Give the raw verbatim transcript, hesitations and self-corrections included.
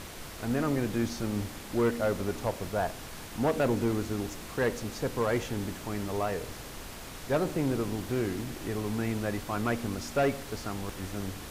And then I'm going to do some work over the top of that. And what that'll do is it'll create some separation between the layers. The other thing that it'll do, it'll mean that if I make a mistake for some reason